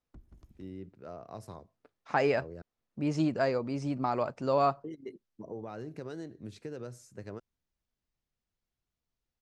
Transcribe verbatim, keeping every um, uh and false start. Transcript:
بيبقى اصعب. او حقيقة. يعني بيزيد، ايوه بيزيد مع الوقت اللي هو. وبعدين كمان مش كده بس، ده كمان